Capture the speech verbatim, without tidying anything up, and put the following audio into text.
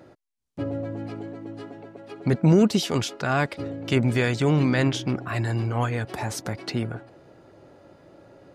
Mit Mutig und Stark geben wir jungen Menschen eine neue Perspektive.